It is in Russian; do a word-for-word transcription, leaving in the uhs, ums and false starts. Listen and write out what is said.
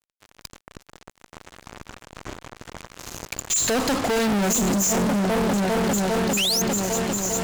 Что такое ножницы?